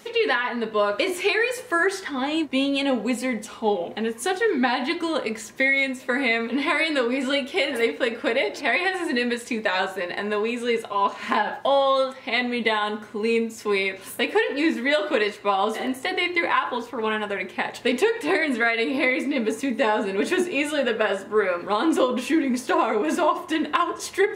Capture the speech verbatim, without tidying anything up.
We do that in the book. It's Harry's first time being in a wizard's home, and it's such a magical experience for him. And Harry and the Weasley kids, they play Quidditch. Harry has his Nimbus two thousand, and the Weasleys all have old, hand-me-down, clean sweeps. They couldn't use real Quidditch balls, instead they threw apples for one another to catch. They took turns riding Harry's Nimbus two thousand, which was easily the best broom. Ron's old shooting star was often outstripped